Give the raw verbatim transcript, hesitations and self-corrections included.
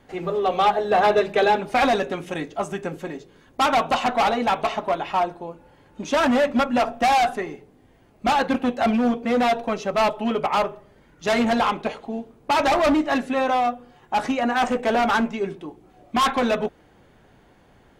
والله ما الا هذا الكلام فعلا لتنفرج، قصدي تنفرج، بعدها بضحكوا علي اللي عم تضحكوا على حالكم، مشان هيك مبلغ تافه ما قدرتوا تأمنوه، اثنيناتكم شباب طول بعرض، جايين هلا عم تحكوا، بعدها هو مئة ألف ليرة، أخي أنا آخر كلام عندي قلته، معكم لبكره.